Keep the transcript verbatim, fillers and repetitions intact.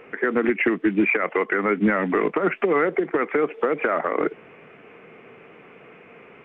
Я налічив п'ятдесят, от я на днях був. Так що цей процес протягували.